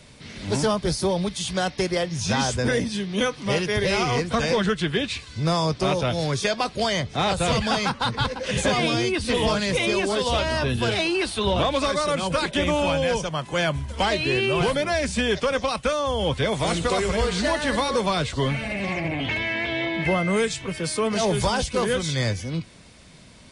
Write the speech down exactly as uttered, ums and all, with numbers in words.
Você é uma pessoa muito desmaterializada, né? Desprendimento material. Ele, ele, tá com conjuntivite? Não, eu tô ah, tá. com... Isso é maconha. Ah, a tá. sua mãe. Sua que mãe isso, que forneceu que hoje. Isso, é, que isso, Lógico. Vamos agora ao destaque do... fornece a maconha é pai que dele, não é? Fluminense, Tony Platão. Tem o Vasco pela frente. Rogério. Motivado o Vasco. Boa noite, professor. É o Vasco ou o Fluminense?